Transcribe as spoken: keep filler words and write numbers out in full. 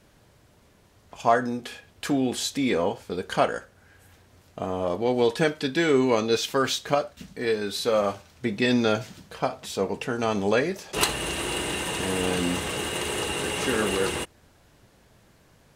hardened tool steel for the cutter. Uh, what we'll attempt to do on this first cut is uh, begin the cut. So we'll turn on the lathe and make sure we're